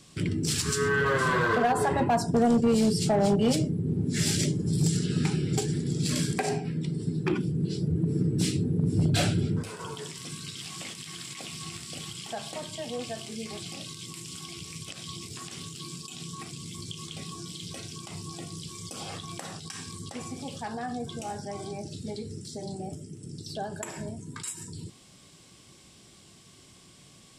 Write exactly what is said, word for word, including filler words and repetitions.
थोड़ा सा मैं पाँचफोरन भी यूज करूंगी। चटपट से हो जाती है देखिए। किसी को खाना है तो आ जाइए मेरे किचन में, स्वागत है।